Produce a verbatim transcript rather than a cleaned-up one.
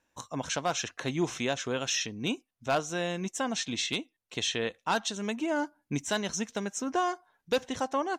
המחשבה שקיוף יהיה השוער השני, ואז ניצן השלישי, כשעד שזה מגיע, ניצן יחזיק את המצודה בפתיחת העונה,